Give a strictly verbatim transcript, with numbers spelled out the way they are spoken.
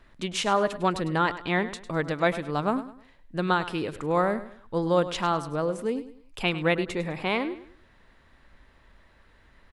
Did Charlotte want a knight-errant or a devoted lover? The Marquis of Douro or Lord Charles Wellesley came ready to her hand?